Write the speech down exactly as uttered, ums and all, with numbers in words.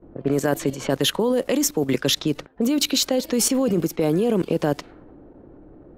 Организация десятой школы «Республика Шкит». Девочка считает, что и сегодня быть пионером – это от